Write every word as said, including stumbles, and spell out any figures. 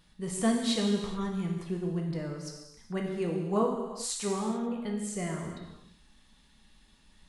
The sun shone upon him through the windows when he awoke strong and sound.